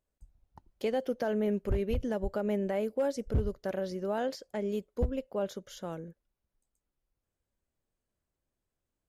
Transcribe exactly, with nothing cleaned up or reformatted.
Queda totalment prohibit l'abocament d'aigües i productes residuals al llit públic o al subsòl.